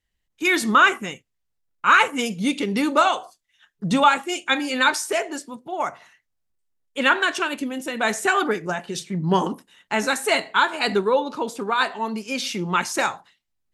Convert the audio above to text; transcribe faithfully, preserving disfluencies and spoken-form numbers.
Here's my thing. I think you can do both. Do I think, I mean, and I've said this before, and I'm not trying to convince anybody to celebrate Black History Month. As I said, I've had the roller coaster ride on the issue myself.